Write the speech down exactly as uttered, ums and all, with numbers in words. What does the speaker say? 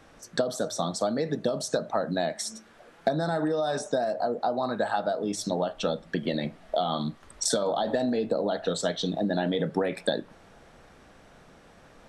dubstep song. So I made the dubstep part next. And then I realized that I, I wanted to have at least an electro at the beginning. Um, so I then made the electro section, and then I made a break that